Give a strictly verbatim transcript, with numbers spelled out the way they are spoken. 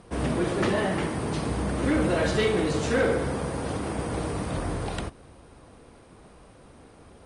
which would then prove that our statement is true.